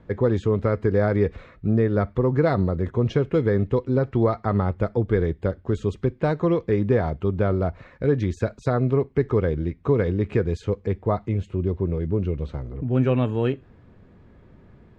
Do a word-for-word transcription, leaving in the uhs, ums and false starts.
e quali sono tratte le aree nel programma del concerto evento La tua amata operetta. Questo spettacolo è ideato dal regista Sandro Pecorelli Corelli, che adesso è qua in studio con noi. Buongiorno Sandro. Buongiorno a voi.